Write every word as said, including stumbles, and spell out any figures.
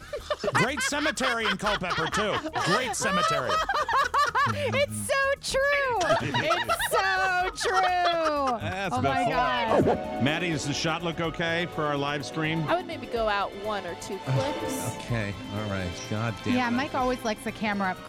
Great cemetery in Culpeper, too. Great cemetery. It's so true. It's so true. That's oh, my God. Maddie, does the shot look okay for our live stream? I would maybe go out one or two clips. Okay. All right. God damn Yeah, it. Mike always likes the camera up